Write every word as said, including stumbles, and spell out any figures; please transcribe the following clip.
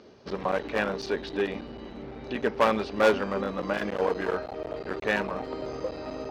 of my Canon six D. You can find this measurement in the manual of your, your camera.